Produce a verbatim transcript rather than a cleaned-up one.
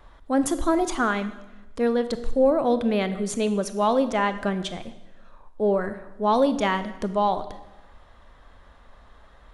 Once upon a time, there lived a poor old man whose name was Wali Dad Gunjay, or Wali Dad the Bald.